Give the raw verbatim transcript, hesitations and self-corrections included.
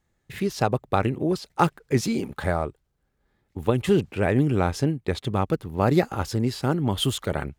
فی سبق پرٕنۍ اوس اکھ عظیم خیال! وۄنۍ چھس ڈرایونگ لائسنس ٹیسٹہ باپت واریاہ آسانی سان محسوس کران۔